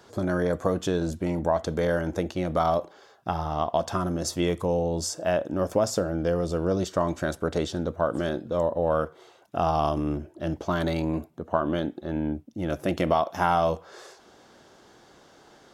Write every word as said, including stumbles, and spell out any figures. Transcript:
Plenary approaches being brought to bear and thinking about uh, autonomous vehicles. At Northwestern, there was a really strong transportation department or, or um, and planning department, and you know thinking about how